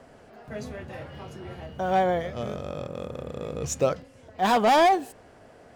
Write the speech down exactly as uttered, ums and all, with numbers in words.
First word that pops in your head. Uh, wait, wait. Uh, stuck. It was?